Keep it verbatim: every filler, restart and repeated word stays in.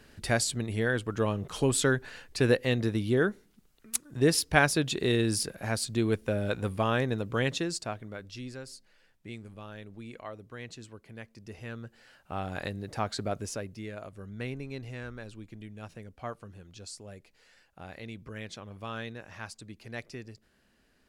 Testament here as we're drawing closer to the end of the year. This passage is has to do with the, the vine and the branches, talking about Jesus being the vine. We are the branches. We're connected to him. Uh, and it talks about this idea of remaining in him as we can do nothing apart from him, just like uh, any branch on a vine has to be connected